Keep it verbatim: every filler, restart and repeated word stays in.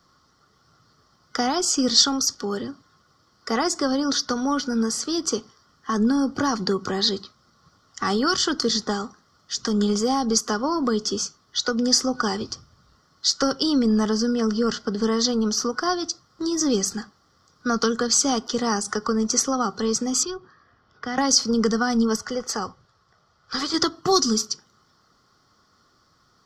Карась с ершом спорил. Карась говорил, что можно на свете одною правдою прожить, а ерш утверждал, что нельзя без того обойтись, чтобы не слукавить. Что именно разумел ерш под выражением «слукавить» неизвестно, но только всякий раз, как он эти слова произносил, Карась в негодовании восклицал: «Но ведь это подлость!»